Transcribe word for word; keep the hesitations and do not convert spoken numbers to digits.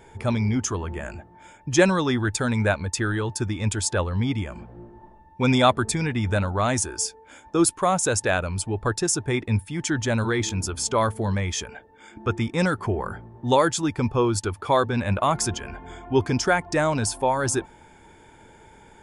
becoming neutral again, generally returning that material to the interstellar medium. When the opportunity then arises, those processed atoms will participate in future generations of star formation, but the inner core, largely composed of carbon and oxygen, will contract down as far as it